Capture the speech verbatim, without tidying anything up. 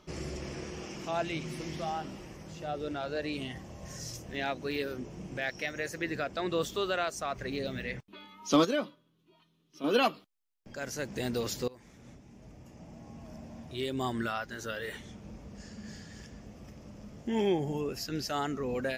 खाली सुनसान शाज़ो नाज़र ही हैं। मैं आपको ये बैक कैमरे से भी दिखाता हूँ दोस्तों, ज़रा साथ रहिएगा मेरे। समझ रहे हो समझ रहे हो कर सकते हैं दोस्तों, ये मामलात हैं सारे। ओह सुनसान रोड है,